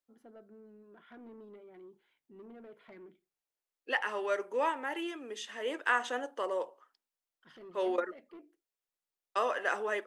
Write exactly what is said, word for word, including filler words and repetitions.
بسبب م- حمل مينا، يعني ان مينا بقت حامل. لا، هو رجوع مريم مش هيبقى عشان الطلاق. عشان هو الحمل ر- اتأكد. اه لا، هو هيبقى